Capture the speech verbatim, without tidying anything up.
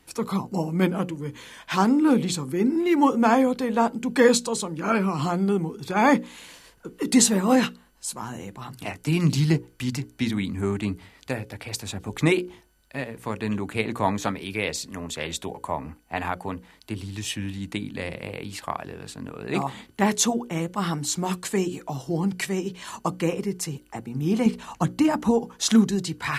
Der kommer, men at du vil handle lige så venlig mod mig og det land, du gæster, som jeg har handlet mod dig. Det sværger jeg, svarede Abraham. Ja, det er en lille, bitte beduinhøvding, der, der kaster sig på knæ øh, for den lokale konge, som ikke er nogen særlig stor konge. Han har kun det lille sydlige del af, af Israel eller sådan noget, ikke? Og der tog Abraham småkvæg og hornkvæg og gav det til Abimelech, og derpå sluttede de pagt